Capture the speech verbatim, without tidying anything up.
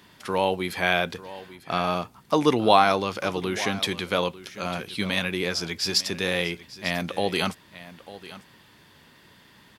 After all, we've had uh, a little while of evolution to develop uh, humanity as it exists today, and all the un-